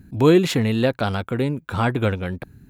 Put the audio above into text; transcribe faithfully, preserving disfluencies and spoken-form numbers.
बैल शेणिल्ल्या कानाकडेन घांट घणघणटा.